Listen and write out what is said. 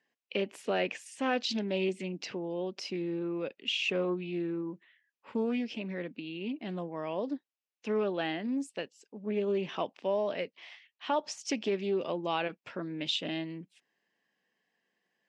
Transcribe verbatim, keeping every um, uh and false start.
It's like such an amazing tool to show you who you came here to be in the world through a lens that's really helpful. It helps to give you a lot of permission